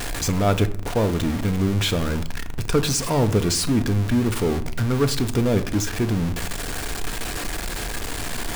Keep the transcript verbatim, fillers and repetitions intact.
is a magic quality in moonshine. It touches all that is sweet and beautiful, and the rest of the night is hidden.